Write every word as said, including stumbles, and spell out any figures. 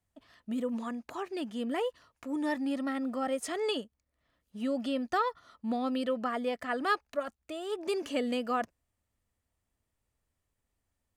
मेरो मनपर्ने गेमलाई पुनर्निर्माण गरेछन् नि। यो गेम त म मेरो बाल्यकालमा प्रत्येक दिन खेल्ने गर्थेँ।